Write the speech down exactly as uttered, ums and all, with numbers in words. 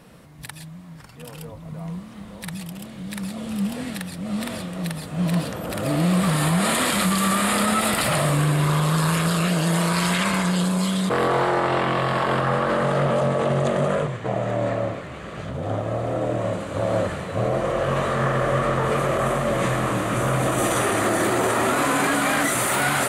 Yo, yo, ada audio.